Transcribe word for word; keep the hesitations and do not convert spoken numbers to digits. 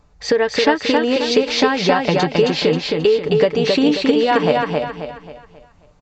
सुरक्षा के लिए शिक्षा या एजुकेशन एक गतिशील क्रिया है।